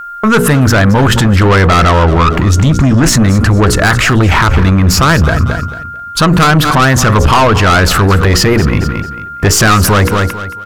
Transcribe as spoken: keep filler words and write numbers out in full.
One of the things I most enjoy about our work is deeply listening to what's actually happening inside them. Sometimes clients have apologized for what they say to me. This sounds like